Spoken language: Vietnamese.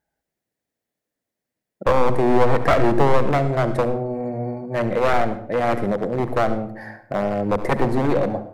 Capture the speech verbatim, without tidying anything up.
Ờ, thì hiện tại thì tôi vẫn đang làm trong ngành a i mà. a i thì nó cũng liên quan uh, mật thiết đến dữ liệu mà.